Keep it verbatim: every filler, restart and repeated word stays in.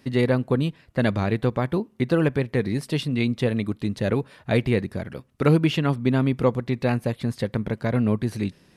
జయరాం కొని తన భార్యతో పాటు ఇతరుల పేరిట రిజిస్ట్రేషన్ చేయించారని గుర్తించారు ఐటీ అధికారులు. Prohibition of benami property transactions చట్టం ప్రకారం నోటీసులు